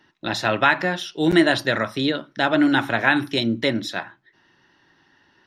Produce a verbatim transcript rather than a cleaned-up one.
Las albahacas, húmedas de rocío, daban una fragancia intensa.